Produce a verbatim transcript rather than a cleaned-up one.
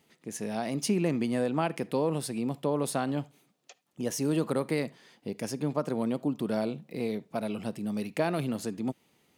que se da en Chile, en Viña del Mar, que todos lo seguimos todos los años y ha sido, yo creo que eh, casi que un patrimonio cultural eh, para los latinoamericanos y nos sentimos